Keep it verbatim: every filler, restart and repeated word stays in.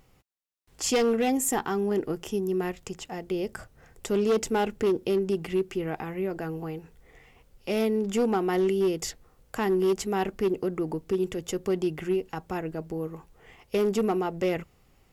Chieng' rieny saa ang'wen okinyi mar tich adek, to liet mar piny en digri piero ariyo gang'wen. En juma maliet ka ng'ich mar piny oduogo piny to chopo digri apar gaboro. En juma maber.